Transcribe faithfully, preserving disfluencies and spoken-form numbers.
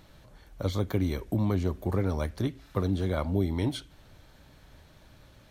Es requeria un major corrent elèctric per engegar moviments